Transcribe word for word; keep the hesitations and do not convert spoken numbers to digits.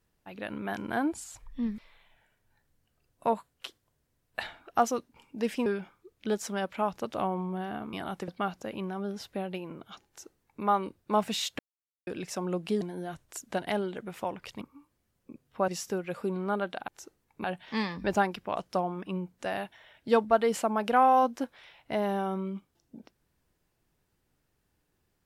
än männens. Mm. Och alltså det finns ju lite som vi har pratat om eh, att det var ett möte innan vi spelade in att man, man förstår ju liksom login i att den äldre befolkningen på ett större skillnader där. Mm. Med tanke på att de inte jobbade i samma grad. Eh,